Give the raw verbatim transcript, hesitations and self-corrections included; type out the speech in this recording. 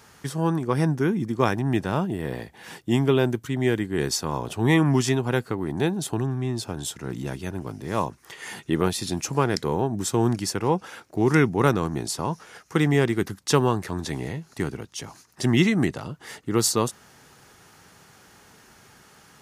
이 손 이거 핸드 이거 아닙니다. 예, 잉글랜드 프리미어리그에서 종횡무진 활약하고 있는 손흥민 선수를 이야기하는 건데요. 이번 시즌 초반에도 무서운 기세로 골을 몰아넣으면서 프리미어리그 득점왕 경쟁에 뛰어들었죠. 지금 일 위입니다. 이로써